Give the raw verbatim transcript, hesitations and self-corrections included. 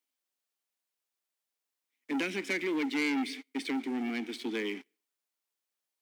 And that's exactly what James is trying to remind us today.